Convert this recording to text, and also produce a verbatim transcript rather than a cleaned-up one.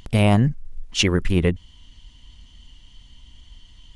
"Anne?" she repeated.